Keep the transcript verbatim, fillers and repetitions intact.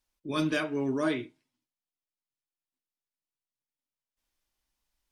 One that will write.